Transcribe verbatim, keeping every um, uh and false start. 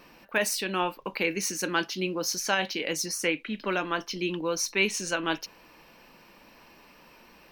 question of, okay, this is a multilingual society. As you say, people are multilingual, spaces are multilingual.